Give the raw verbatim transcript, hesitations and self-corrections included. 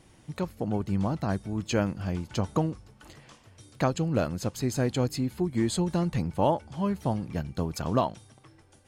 急服務電話大故障係作工。教宗良十四世再次呼籲蘇丹停火，開放人道走廊。